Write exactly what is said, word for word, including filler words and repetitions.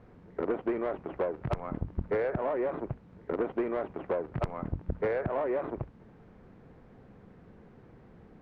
This Dean West, Mister President. Yeah, hello, yes. This Dean West, Mister President. Yeah, hello, yes.